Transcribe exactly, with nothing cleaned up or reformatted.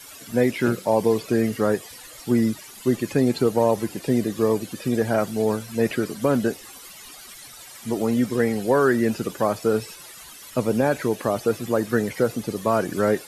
nature, all those things, right? We we continue to evolve, we continue to grow, we continue to have more. Nature is abundant. But when you bring worry into the process of a natural process, it's like bringing stress into the body, right?